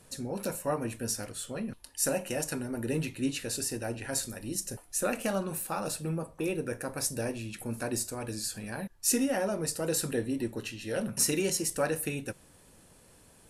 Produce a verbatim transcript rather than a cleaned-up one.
Uma outra forma de pensar o sonho? Será que esta não é uma grande crítica à sociedade racionalista? Será que ela não fala sobre uma perda da capacidade de contar histórias e sonhar? Seria ela uma história sobre a vida e o cotidiano? Seria essa história feita